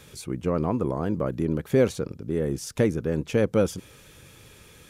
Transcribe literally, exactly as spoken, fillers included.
So we join on the line by Dean McPherson, the D A's K Z N chairperson.